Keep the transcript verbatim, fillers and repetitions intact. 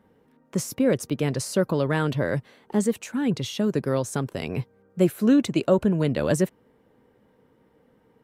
The spirits began to circle around her, as if trying to show the girl something. They flew to the open window as if